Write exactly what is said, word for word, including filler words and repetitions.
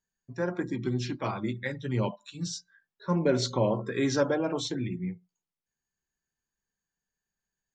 Interpreti principali Anthony Hopkins, Campbell Scott e Isabella Rossellini.